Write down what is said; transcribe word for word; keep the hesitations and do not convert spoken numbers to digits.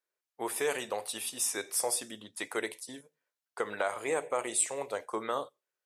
Ofer identifie cette sensibilité collective comme la réapparition d'un commun